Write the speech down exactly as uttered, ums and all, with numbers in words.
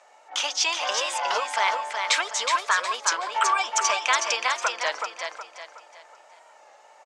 Kitchen is open. Treat your family to a great takeout dinner from Dunkin'.